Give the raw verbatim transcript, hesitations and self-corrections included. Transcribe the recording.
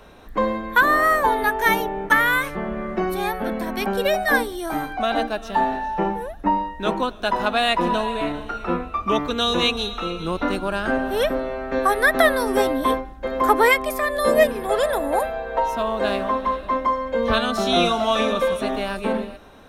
あー、お腹いっぱい。全部食べきれないよ。まなかちゃん、残ったかば焼きの上、僕の上に乗ってごらん。え？あなたの上に？かば焼きさんの上に乗るの？そうだよ。楽しい思いをさせてあげる。